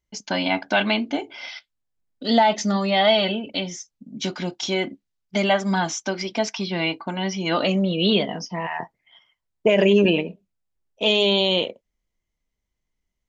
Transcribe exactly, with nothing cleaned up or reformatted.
estoy actualmente. La exnovia de él es, yo creo que de las más tóxicas que yo he conocido en mi vida, o sea, terrible. Eh,